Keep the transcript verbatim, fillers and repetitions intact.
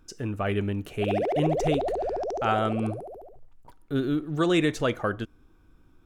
and vitamin K intake um, related to like heart disease.